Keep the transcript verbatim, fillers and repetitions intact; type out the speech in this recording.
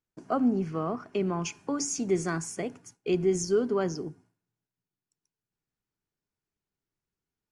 Omnivore et mange aussi des insectes et des œufs d'oiseaux.